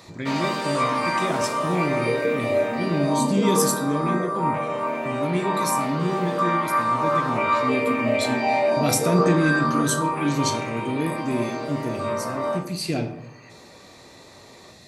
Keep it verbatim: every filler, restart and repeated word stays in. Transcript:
Comprendo totalmente que hace como eh, unos días estuve hablando con, con un amigo que está muy metido en los temas de tecnología, que conoce bastante bien incluso el desarrollo de, de inteligencia artificial.